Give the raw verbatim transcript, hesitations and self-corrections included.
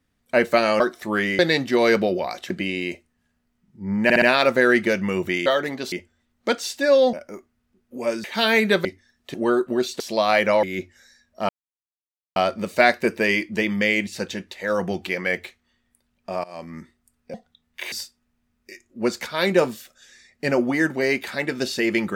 I found part three an enjoyable watch. To be not a very good movie, starting to see, but still was kind of we're we're slide already. Uh, uh, the fact that they they made such a terrible gimmick, um, was kind of in a weird way, kind of the saving grace.